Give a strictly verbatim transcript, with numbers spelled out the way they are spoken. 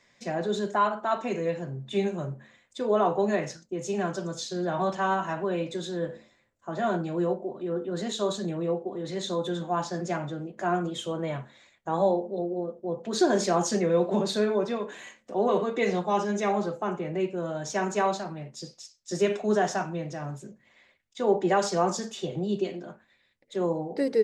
起来就是搭搭配的也很均衡。就我老公也也经常这么吃，然后他还会就是好像有牛油果，有有些时候是牛油果，有些时候就是花生酱，就你刚刚你说那样。然后我我我不是很喜欢吃牛油果，所以我就偶尔会变成花生酱，或者放点那个香蕉上面，直直接铺在上面这样子。就我比较喜欢吃甜一点的，就对对